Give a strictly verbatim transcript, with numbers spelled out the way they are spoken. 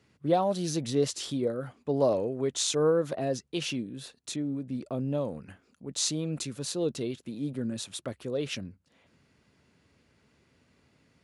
Realities exist here below which serve as issues to the unknown, which seem to facilitate the eagerness of speculation.